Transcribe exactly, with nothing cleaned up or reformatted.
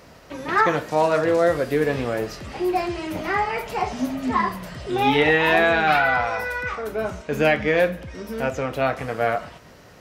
It's gonna fall everywhere, but do it anyways. And then another test tub. Yeah. Is that good? Mm-hmm. That's what I'm talking about.